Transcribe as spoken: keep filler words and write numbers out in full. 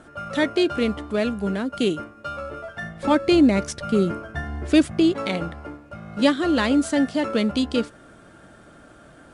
thirty print twelve Guna k, forty next k, fifty and यहाँ line संख्या बीस के